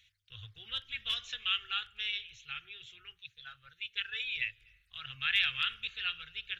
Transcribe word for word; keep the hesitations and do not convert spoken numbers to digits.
तो हुकूमत भी बहुत से मामलात में इस्लामी उसूलों की खिलाफ वर्जी कर रही है और हमारे अवाम भी खिलाफ वर्जी करते